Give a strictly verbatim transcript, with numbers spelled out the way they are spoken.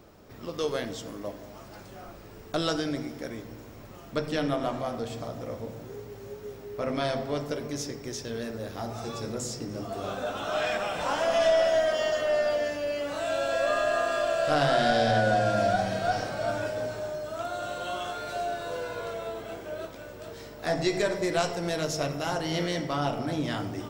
लो दो बहन सुन लो, अल्लाह जिंदगी करी, बच्चों नाल आबाद शाद रहो। पर मैं पुत्र किसे किसे वेले हाथ च रस्सी न जिगर दी रात मेरा सरदार इवें बाहर नहीं आंदी।